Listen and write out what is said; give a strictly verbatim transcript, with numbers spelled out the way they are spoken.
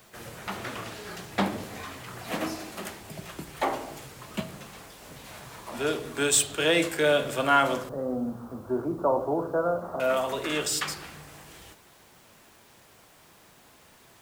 We bespreken vanavond een drietal voorstellen. Uh, allereerst